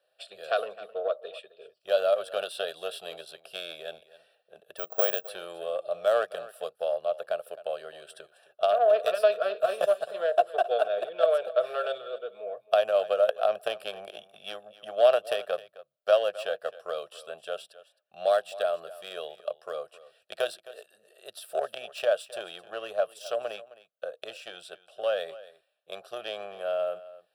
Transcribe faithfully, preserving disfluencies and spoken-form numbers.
actually yeah. telling people what they should do. Yeah, I was going to say listening is the key, and, and to equate it to uh, American football, not the kind of football you're used to. Uh, oh, I, I, I, I watch the American football now. You know, and I'm learning a little bit more. I know, but I, I'm thinking you you want to take a Belichick approach than just march down the field approach, because it's four D chess too. You really have so many uh, issues at play, including uh,